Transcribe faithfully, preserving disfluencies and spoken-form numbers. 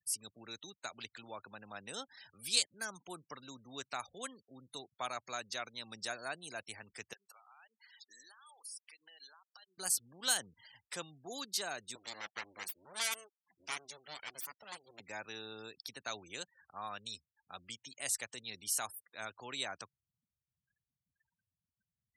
Singapura tu tak boleh keluar ke mana-mana. Vietnam pun perlu dua tahun untuk para pelajarnya menjalani latihan ketenteraan. Laos kena lapan belas bulan. Kemboja juga lapan belas bulan. Dan juga ada satu lagi negara, kita tahu ya, uh, ni uh, B T S katanya di South uh, Korea atau